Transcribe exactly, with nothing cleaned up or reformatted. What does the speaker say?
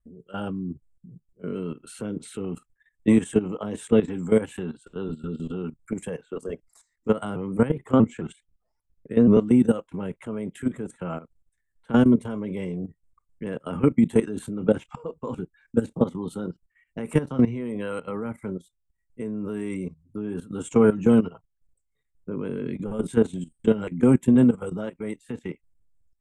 um, uh, sense of the use of isolated verses as, as a pretext for thing. But I'm very conscious in the lead up to my coming to Cathcart, time and time again. Yeah, I hope you take this in the best best possible sense. I kept on hearing a, a reference in the, the the story of Jonah. God says to Jonah, "Go to Nineveh, that great city."